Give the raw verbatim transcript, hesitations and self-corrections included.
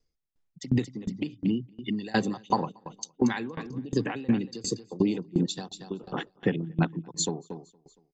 تقدر تنبه لي اني لازم اتحرك، ومع الوقت تقدر تتعلم من الجلسه الطويله بدون مشاكل اكثر مما كنت اتصور.